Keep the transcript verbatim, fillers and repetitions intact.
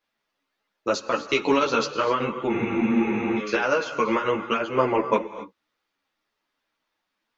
Les partícules es troben combinades formant un plasma molt poc dense.